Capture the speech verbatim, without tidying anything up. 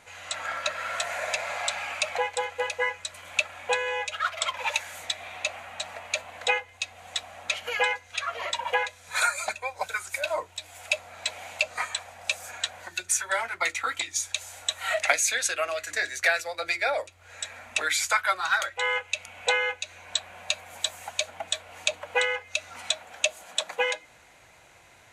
Let us go. I've been surrounded by turkeys. I seriously don't know what to do. These guys won't let me go. We're stuck on the highway.